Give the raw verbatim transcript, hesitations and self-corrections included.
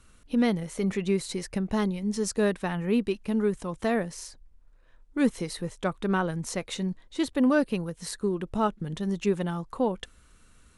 Jimenez introduced his companions as Gerd van Riebeek and Ruth Ortheris. Ruth is with Doctor Mallon's section. She's been working with the school department and the juvenile court.